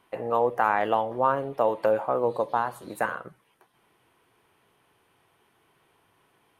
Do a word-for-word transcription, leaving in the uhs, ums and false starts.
石澳大浪灣道對開嗰個巴士站